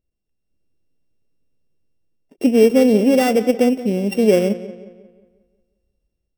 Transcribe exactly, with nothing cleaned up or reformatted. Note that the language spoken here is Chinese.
就比如说你遇到的这跟群是有人